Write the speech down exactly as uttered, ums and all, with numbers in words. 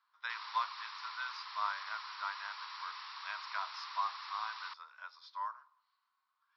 they lucked into this by having the dynamic where Lance got spot time as a as a starter.